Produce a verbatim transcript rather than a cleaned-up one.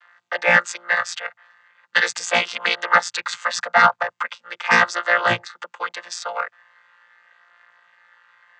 a dancing master. That is to say, he made the rustics frisk about by pricking the calves of their legs with the point of his sword.